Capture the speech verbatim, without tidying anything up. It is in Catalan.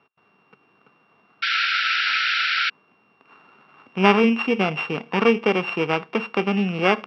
La reincidència o reiteració d'actes que donin lloc